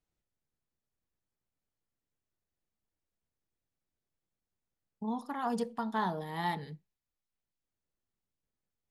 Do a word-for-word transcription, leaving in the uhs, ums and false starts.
Oh, karena ojek pangkalan.